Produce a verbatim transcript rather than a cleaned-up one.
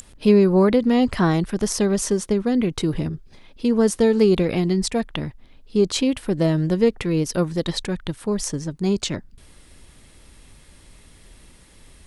He rewarded mankind for the services they rendered to him. He was their leader and instructor. He achieved for them the victories over the destructive forces of nature.